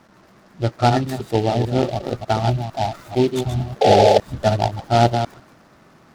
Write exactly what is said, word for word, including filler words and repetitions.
The current supervisor of the Town of Woodson is Darren Harrah.